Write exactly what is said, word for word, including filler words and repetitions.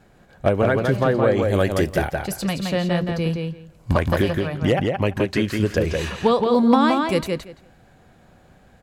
I went, I went out of my way, way and I did that. that. Just to make, Just to make sure, sure nobody... My good, good, yeah, yeah, my good deed for the day. Well, well, my good...